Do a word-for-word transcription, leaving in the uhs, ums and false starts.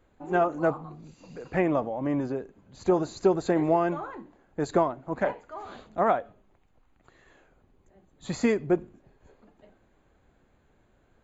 Now, now, pain level. I mean, is it still the still the same one? It's gone. It's gone. Okay. It's gone. All right. So you see, but